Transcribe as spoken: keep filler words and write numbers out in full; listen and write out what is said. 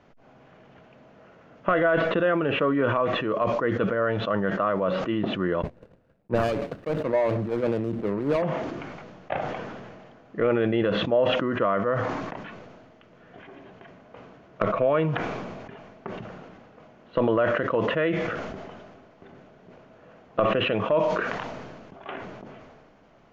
Hi guys, today I'm going to show you how to upgrade the bearings on your Daiwa Steeds reel. Now, first of all, you're going to need the reel. You're going to need a small screwdriver, a coin, some electrical tape, a fishing hook,